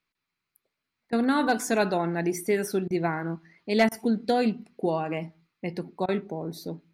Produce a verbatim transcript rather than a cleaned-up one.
Tornò verso la donna distesa sul divano, e le auscultò il cuore, le toccò il polso.